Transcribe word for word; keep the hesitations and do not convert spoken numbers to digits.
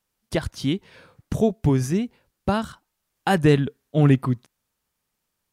quartier proposé par Adèle. On l'écoute.